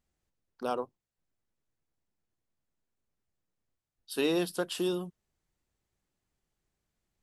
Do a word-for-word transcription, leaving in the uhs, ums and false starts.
claro. Sí, está chido.